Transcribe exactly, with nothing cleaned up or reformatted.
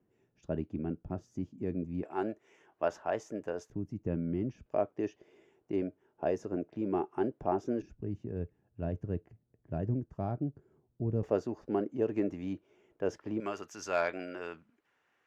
Strategie. Man passt sich irgendwie an. Was heißt denn das? Tut sich der Mensch praktisch dem heißeren Klima anpassen, sprich äh, leichtere Kleidung tragen? Oder versucht man irgendwie das Klima sozusagen äh,